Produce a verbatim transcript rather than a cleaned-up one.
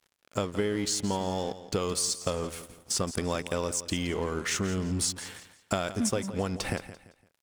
a very small dose of something like L S D or shrooms, uh, it's like one tenth.